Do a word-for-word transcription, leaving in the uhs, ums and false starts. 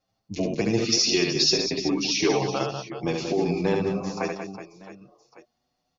Vous bénéficiez de cette évolution, mais vous n'en faites